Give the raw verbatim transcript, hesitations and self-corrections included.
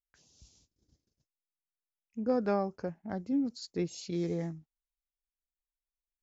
гадалка одиннадцатая серия